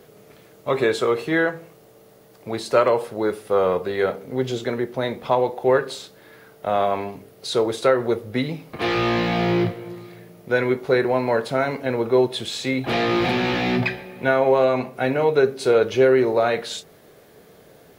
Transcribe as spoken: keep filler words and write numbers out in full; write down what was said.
Okay, so here we start off with uh, the, uh, we're just going to be playing power chords. Um, so we start with B, then we play it one more time and we go to C. Now um, I know that uh, Jerry likes